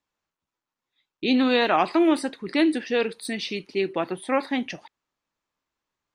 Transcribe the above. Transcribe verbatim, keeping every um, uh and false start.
Энэ үеэр олон улсад хүлээн зөвшөөрөгдсөн шийдлийг боловсруулахын чухал.